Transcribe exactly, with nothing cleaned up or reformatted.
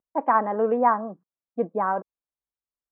ราชการนะรู้หรือยังหยุดยาว